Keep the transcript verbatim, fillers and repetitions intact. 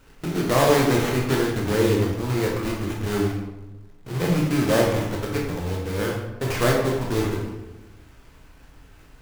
He was always as secret as the grave and fully at peace with truth. And then he do that, you forget the whole there, and trifle with